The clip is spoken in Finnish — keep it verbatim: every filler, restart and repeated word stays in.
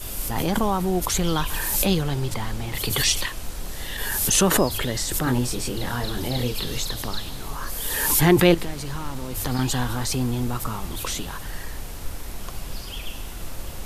Eroavuuksilla ei ole mitään merkitystä. Sofokles panisi sille aivan erityistä painoa. Hän pelkäisi haavoittavansa Racinin vakaumuksia.